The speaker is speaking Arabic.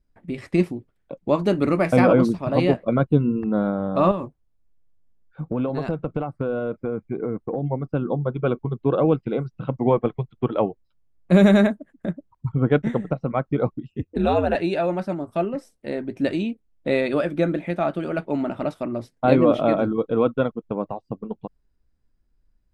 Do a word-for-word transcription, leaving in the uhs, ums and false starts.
بيختفوا، وافضل بالربع ساعه ايوه ايوه، ببص بيستخبوا حواليا. في اماكن آه، اه. ولو مثلا انت بتلعب في في في, في امه مثلا، الامه دي بلكونه الدور الاول، تلاقيه مستخبي جوه بلكونه الدور الاول. بجد كانت بتحصل معايا كتير قوي. اللي هو بلاقيه اول مثلا ما نخلص آه، بتلاقيه آه، واقف جنب الحيطه على طول، يقول لك ام انا خلاص خلصت يا ابني، ايوه، مش آه، كده. الو- الواد ده انا كنت بتعصب منه.